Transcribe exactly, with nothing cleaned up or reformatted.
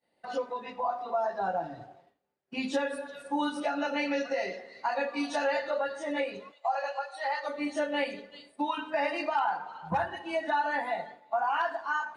बच्चों को भी बहुत लुभाया जा रहा है। टीचर्स स्कूल्स के अंदर नहीं मिलते, अगर टीचर है तो बच्चे नहीं, और अगर बच्चे हैं तो टीचर नहीं। स्कूल पहली बार बंद किए जा रहे हैं और आज आप